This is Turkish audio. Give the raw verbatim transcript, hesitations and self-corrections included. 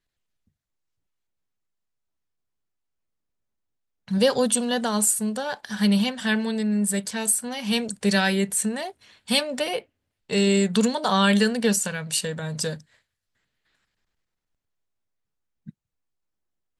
Ve o cümle de aslında hani hem Hermione'nin zekasını hem dirayetini hem de e, durumun ağırlığını gösteren bir şey bence.